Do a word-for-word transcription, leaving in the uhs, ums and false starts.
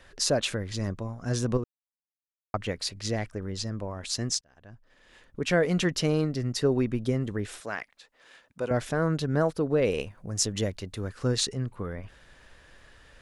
Such, for example, as the belief that objects exactly resemble our sense data, which are entertained until we begin to reflect, but are found to melt away when subjected to a close inquiry.